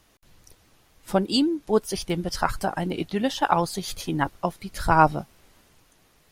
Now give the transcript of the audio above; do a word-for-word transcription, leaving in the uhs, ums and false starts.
Von ihm bot sich dem Betrachter eine idyllische Aussicht hinab auf die Trave.